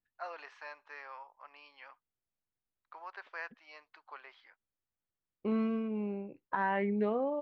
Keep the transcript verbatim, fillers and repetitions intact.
adolescente o, o niño, ¿cómo te fue a ti en tu colegio? Mm, ay, no.